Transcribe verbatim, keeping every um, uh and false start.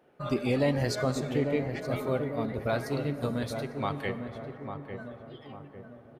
The airline has concentrated its effort on the Brazilian domestic market.